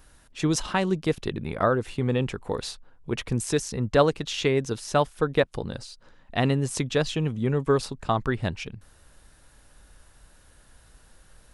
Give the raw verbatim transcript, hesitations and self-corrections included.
She was highly gifted in the art of human intercourse, which consists in delicate shades of self-forgetfulness and in the suggestion of universal comprehension.